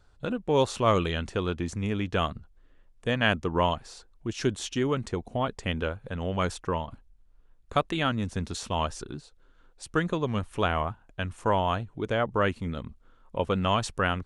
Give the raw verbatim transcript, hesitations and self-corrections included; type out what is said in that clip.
Let it boil slowly until it is nearly done. Then add the rice, which should stew until quite tender and almost dry. Cut the onions into slices, sprinkle them with flour and fry, without breaking them, of a nice brown